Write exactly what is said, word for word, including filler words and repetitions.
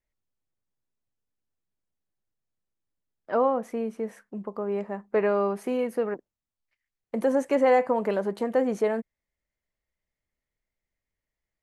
Oh, sí, sí es un poco vieja, pero sí, sobre... Entonces, ¿qué será? Como que en los ochentas hicieron